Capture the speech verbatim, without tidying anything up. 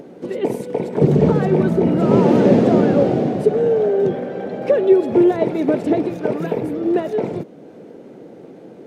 This, I was right, Doyle. Can you blame me for taking the rat's medicine?